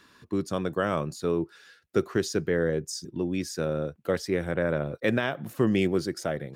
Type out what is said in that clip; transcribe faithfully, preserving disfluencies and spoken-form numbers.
boots on the ground. So the Krista Barretts, Luisa Garcia Herrera. And that for me was exciting.